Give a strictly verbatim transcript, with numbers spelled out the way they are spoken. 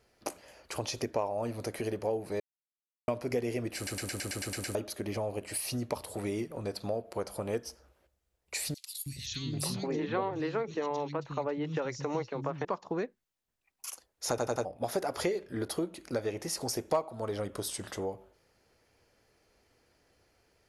Tu rentres chez tes parents, ils vont t'accueillir les bras ouverts. Tu vas un peu galérer, mais tu tu tu tu tu tu tu tu parce que les gens en vrai tu finis par trouver, honnêtement, pour être honnête. Tu finis par trouver. Les gens, les gens qui n'ont pas travaillé directement, qui n'ont pas fait par trouver. Ça, ta, ta, ta. En fait, après, le truc, la vérité, c'est qu'on sait pas comment les gens y postulent, tu vois.